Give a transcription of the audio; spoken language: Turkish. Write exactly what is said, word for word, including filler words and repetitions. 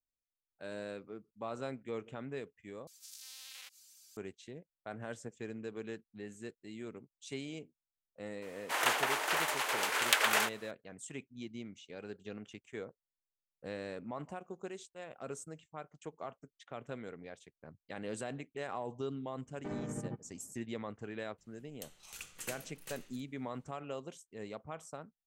Ee, bazen Görkem de yapıyor kokoreçi. Ben her seferinde böyle lezzetle yiyorum. Şeyi e, kokoreçi de çok seviyorum. Sürekli yemeye de, yani sürekli yediğim bir şey. Arada bir canım çekiyor. Ee, mantar kokoreçle arasındaki farkı çok artık çıkartamıyorum gerçekten. Yani özellikle aldığın mantar iyiyse, mesela istiridye mantarıyla yaptım dedin ya. Gerçekten iyi bir mantarla alır e, yaparsan